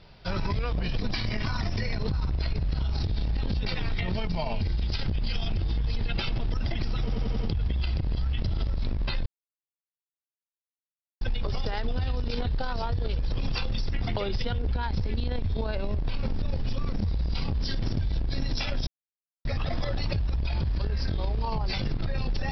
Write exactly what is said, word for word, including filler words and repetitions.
Put it up here. The white ball. Usted me ha volvido a caballo. Hoy se han seguido el juego.